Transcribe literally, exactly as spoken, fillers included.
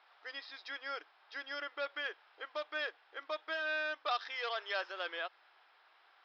فينيسيوس جونيور جونيور امبابي امبابي امبابي اخيرا يا زلمه.